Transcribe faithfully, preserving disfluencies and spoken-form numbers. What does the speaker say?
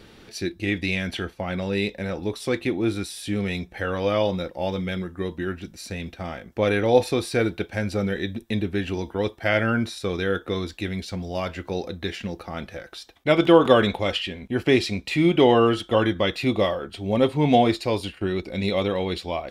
It gave the answer finally, and it looks like it was assuming parallel and that all the men would grow beards at the same time. But it also said it depends on their individual growth patterns, so there it goes, giving some logical additional context. Now the door guarding question. You're facing two doors guarded by two guards, one of whom always tells the truth and the other always lies.